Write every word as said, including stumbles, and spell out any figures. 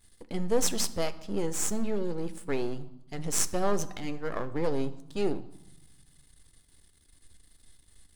In this respect, he is singularly free, and his spells of anger are really few.